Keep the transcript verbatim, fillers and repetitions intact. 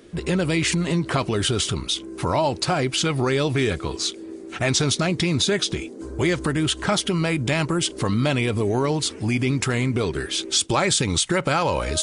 the innovation in coupler systems for all types of rail vehicles. And since nineteen sixty, we have produced custom-made dampers for many of the world's leading train builders, splicing strip alloys